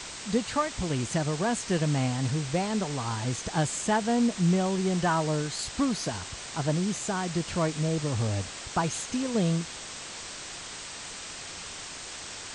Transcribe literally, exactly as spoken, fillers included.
Detroit police have arrested a man who vandalized a seven million dollars spruce-up of an East Side Detroit neighborhood by stealing